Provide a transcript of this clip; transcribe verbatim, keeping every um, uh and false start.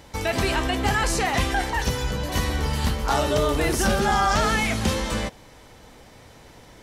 Pepi, a teď ta naše. I love is alive.